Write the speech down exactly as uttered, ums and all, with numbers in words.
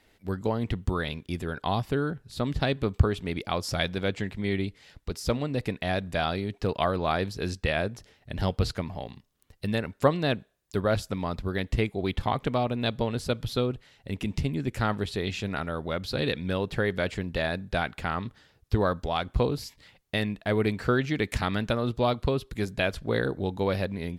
we're going to bring either an author, some type of person maybe outside the veteran community, but someone that can add value to our lives as dads and help us come home. And then from that, the rest of the month, we're going to take what we talked about in that bonus episode and continue the conversation on our website at military veteran dad dot com through our blog posts. And I would encourage you to comment on those blog posts, because that's where we'll go ahead and